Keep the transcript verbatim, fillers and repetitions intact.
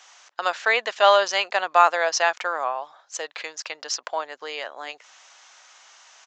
"I'm afraid the fellows ain't going to bother us after all," said Coonskin disappointedly at length.